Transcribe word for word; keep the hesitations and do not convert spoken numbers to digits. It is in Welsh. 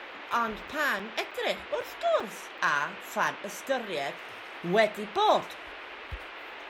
Ond pan edrych wrth gwrs a phan ystyried wedi bod.